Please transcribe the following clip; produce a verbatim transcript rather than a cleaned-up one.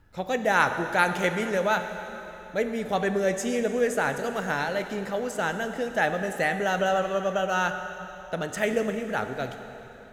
เขาก็ด่ากูกลางเคบินเลยว่าไม่มีความเป็นมืออาชีพนะผู้โดยสารจะต้องมาหาอะไรกินเขาอุตส่าห์นั่งเครื่องจ่ายมาเป็นแสนบลาบลาบลาบลาแต่มันใช่เรื่องมาที่ด่ากูกลาง